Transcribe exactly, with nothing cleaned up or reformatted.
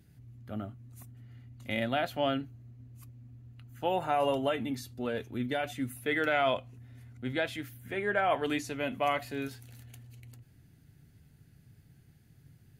Don't know. And last one, full hollow lightning split. We've got you figured out. We've got you figured out, release event boxes.